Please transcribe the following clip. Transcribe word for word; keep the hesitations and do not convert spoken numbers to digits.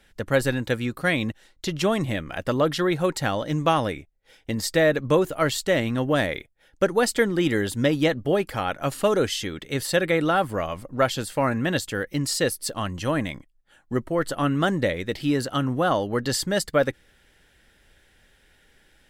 the president of Ukraine, to join him at the luxury hotel in Bali. Instead, both are staying away. But Western leaders may yet boycott a photo shoot if Sergei Lavrov, Russia's foreign minister, insists on joining. Reports on Monday that he is unwell were dismissed by the